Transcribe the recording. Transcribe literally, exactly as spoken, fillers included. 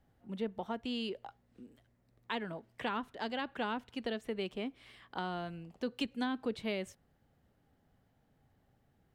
मुझे बहुत ही I don't know craft, अगर आप क्राफ्ट की तरफ से देखें uh, तो कितना कुछ है इस